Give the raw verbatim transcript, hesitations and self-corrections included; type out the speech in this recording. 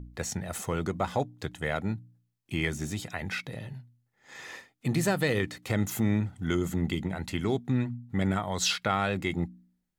dessen Erfolge behauptet werden, ehe sie sich einstellen. In dieser Welt kämpfen Löwen gegen Antilopen, Männer aus Stahl gegen